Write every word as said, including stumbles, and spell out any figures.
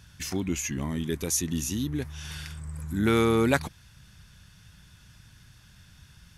Il faut dessus, hein, il est assez lisible. Le, la